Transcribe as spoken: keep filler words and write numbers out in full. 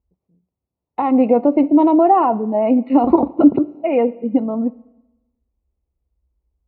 Ah, amiga, eu tô sempre com meu namorado, né? Então, não sei, assim, eu não me